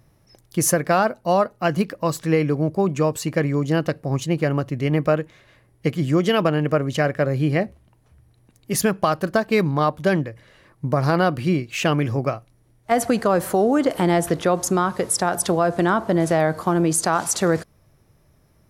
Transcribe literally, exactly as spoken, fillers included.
कि सरकार और अधिक ऑस्ट्रेलियाई लोगों को जॉब सीकर योजना तक पहुंचने की अनुमति देने पर एक योजना बनाने पर विचार कर रही है। इसमें पात्रता के मापदंड बढ़ाना भी शामिल होगा। As we go forward and as the jobs market starts to open up and as our economy starts to recover,